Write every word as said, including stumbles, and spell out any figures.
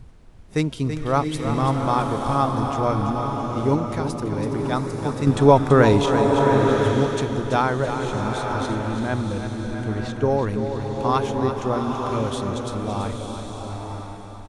Thinking perhaps the man might be partly drunk, the young castaway began to put into operation as much of the directions as he remembered for restoring partially drowned persons to life.